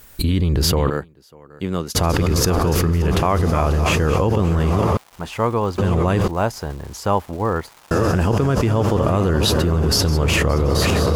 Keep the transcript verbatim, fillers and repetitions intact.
eating disorder. Even though this topic is difficult for me to talk about and share openly, my struggle has been a life lesson in self-worth, and I hope it might be helpful to others dealing with similar struggles.